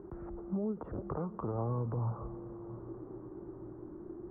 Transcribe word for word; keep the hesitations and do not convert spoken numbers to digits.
Мультик про краба.